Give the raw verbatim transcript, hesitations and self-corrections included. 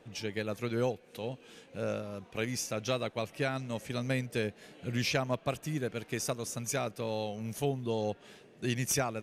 che è la Trodeotto, eh, prevista già da qualche anno, finalmente riusciamo a partire perché è stato stanziato un fondo iniziale